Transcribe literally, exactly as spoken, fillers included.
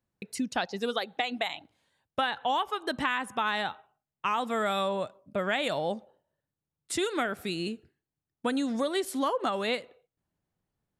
like two touches. It was like bang, bang. But off of the pass by Alvaro Barreal to Murphy, when you really slow-mo it,